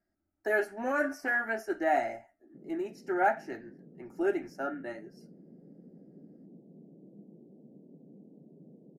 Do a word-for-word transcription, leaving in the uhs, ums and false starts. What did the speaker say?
There's one service a day, in each direction, including Sundays.